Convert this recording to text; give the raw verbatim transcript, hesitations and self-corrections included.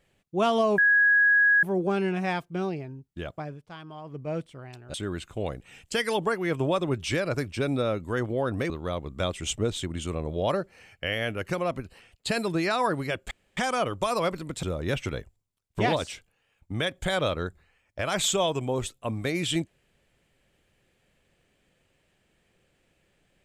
well over over one and a half million yep. by the time all the boats are entered. Serious coin. Take a little break. We have the weather with Jen. I think Jen uh, Gray Warren may be around with Bouncer Smith, see what he's doing on the water. And uh, coming up at ten to the hour, we got Pat Utter. By the way, I went to uh, yesterday for yes. lunch. Met Pat Utter, and I saw the most amazing